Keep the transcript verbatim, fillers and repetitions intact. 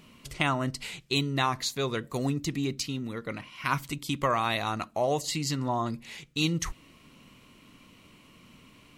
talent in Knoxville. They're going to be a team we're going to have to keep our eye on all season long in